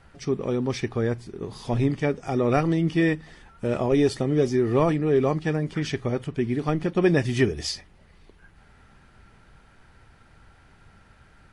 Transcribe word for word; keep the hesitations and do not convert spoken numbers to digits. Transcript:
شد آیا ما شکایت خواهیم کرد، علیرغم اینکه آقای اسلامی وزیر راه اینو اعلام کردن که شکایت رو پیگیری خواهیم کرد تا به نتیجه برسه.